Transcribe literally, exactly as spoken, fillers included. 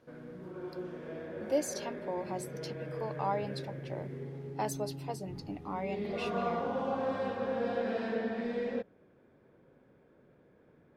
This temple has the typical Aryan structure, as was present in Aryan Kashmir.